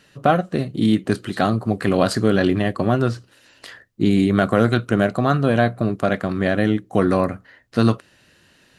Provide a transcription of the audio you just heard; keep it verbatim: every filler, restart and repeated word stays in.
parte y te explicaban como que lo básico de la línea de comandos. Y me acuerdo que el primer comando era como para cambiar el color. Entonces lo